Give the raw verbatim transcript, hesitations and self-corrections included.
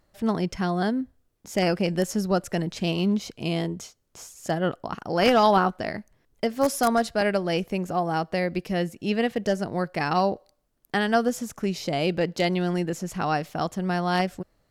Definitely tell him, say, okay, this is what's going to change, and set it, lay it all out there. It feels so much better to lay things all out there, because even if it doesn't work out, and I know this is cliche, but genuinely this is how I felt in my life.